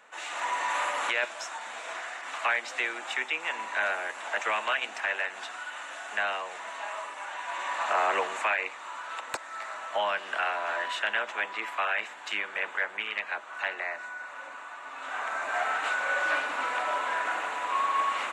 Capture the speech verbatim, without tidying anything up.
Yep, I'm still shooting an, uh, a drama in Thailand now. Uh, Long Fai on uh, channel twenty-five G M M Grammy นะครับ Thailand